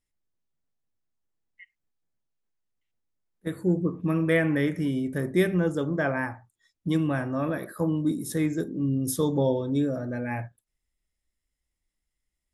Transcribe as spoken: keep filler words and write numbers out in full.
Cái khu vực Măng Đen đấy thì thời tiết nó giống Đà Lạt, nhưng mà nó lại không bị xây dựng xô bồ như ở Đà Lạt.